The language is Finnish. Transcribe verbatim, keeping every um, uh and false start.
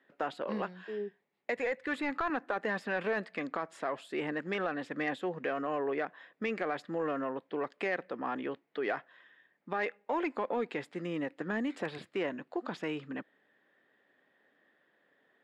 tasolla. Mm. Että et kyllä siihen kannattaa tehdä sellainen röntgenkatsaus siihen, että millainen se meidän suhde on ollut ja minkälaista mulle on ollut tulla kertomaan juttuja. Vai oliko oikeasti niin, että mä en itse asiassa tiennyt, kuka se ihminen